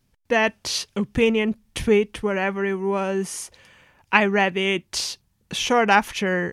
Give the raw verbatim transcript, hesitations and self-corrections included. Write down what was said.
that opinion tweet, whatever it was, I read it short after